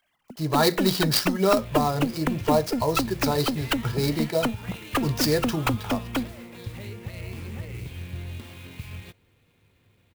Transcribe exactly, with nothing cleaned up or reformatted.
Die weiblichen Schüler waren ebenfalls ausgezeichnete Prediger und sehr tugendhaft.